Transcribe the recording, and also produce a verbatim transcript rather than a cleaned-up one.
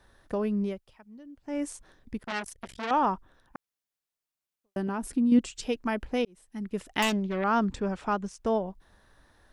going near Camden Place? Because if you are, I'm asking you to take my place and give Anne your arm to her father's door.